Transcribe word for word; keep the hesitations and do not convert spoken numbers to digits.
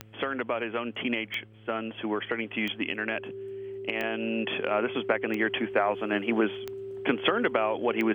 concerned about his own teenage sons who were starting to use the internet. And uh, this was back in the year two thousand, and he was concerned about what he was